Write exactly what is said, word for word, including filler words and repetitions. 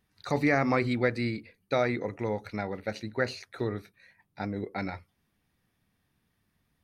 Cofia mai hi wedi dau o'r gloch nawr, felly gwell cwrdd â nhw yna.